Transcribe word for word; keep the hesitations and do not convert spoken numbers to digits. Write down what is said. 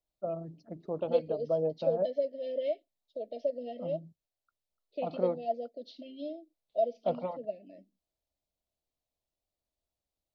अ, एक छोटा सा देखो, डब्बा जैसा है। छोटा सा घर है, छोटा सा घर अ, है, खिड़की अखरोट। दरवाजा कुछ नहीं है, और इसके अंदर से अखरोट। गाना है।